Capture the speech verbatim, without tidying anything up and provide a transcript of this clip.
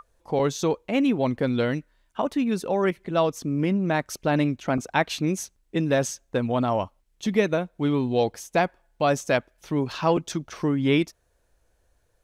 course, so anyone can learn how to use Oracle Cloud's min-max planning transactions in less than one hour. Together, we will walk step by step through how to create